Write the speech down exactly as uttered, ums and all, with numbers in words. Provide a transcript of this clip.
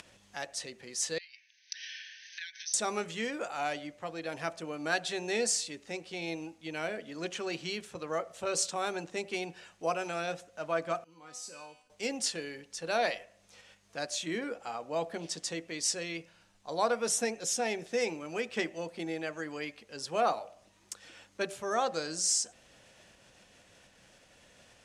at T P C. For some of you, uh, you probably don't have to imagine this. You're thinking, you know, you're literally here for the first time and thinking, what on earth have I gotten myself into today? That's you. Uh, welcome to T P C. A lot of us think the same thing when we keep walking in every week as well. But for others,